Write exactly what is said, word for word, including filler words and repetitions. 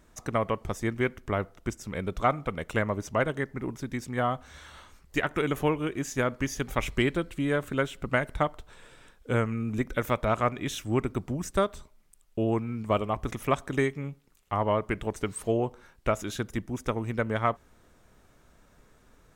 Was genau dort passieren wird, bleibt bis zum Ende dran. Dann erklären wir, wie es weitergeht mit uns in diesem Jahr. Die aktuelle Folge ist ja ein bisschen verspätet, wie ihr vielleicht bemerkt habt. Ähm, liegt einfach daran, ich wurde geboostert und war danach ein bisschen flach gelegen, aber bin trotzdem froh, dass ich jetzt die Boosterung hinter mir habe.